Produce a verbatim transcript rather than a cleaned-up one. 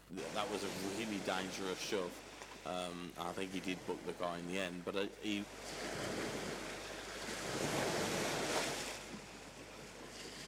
that was a really dangerous shove. Um, I think he did book the car in the end, but uh, he